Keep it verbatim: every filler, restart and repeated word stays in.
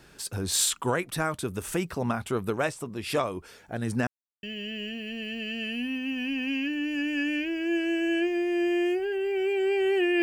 has scraped out of the fecal matter of the rest of the show and is now...